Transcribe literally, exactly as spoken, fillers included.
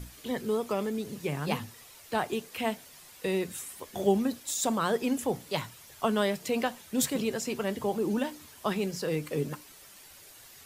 noget at gøre med min hjerne, ja. der ikke kan øh, rumme så meget info. Ja. Og når jeg tænker, nu skal jeg lige ind og se, hvordan det går med Ulla og hendes øh, øh,